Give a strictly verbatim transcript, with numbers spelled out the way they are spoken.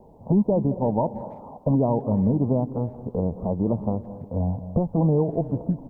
Vind jij dit al wat om jouw uh, medewerkers, uh, vrijwilligers, uh, personeel op de fiets